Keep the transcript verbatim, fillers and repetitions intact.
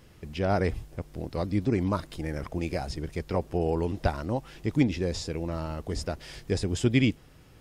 appunto addirittura in macchina in alcuni casi perché è troppo lontano, e quindi ci deve essere, una, questa, deve essere questo diritto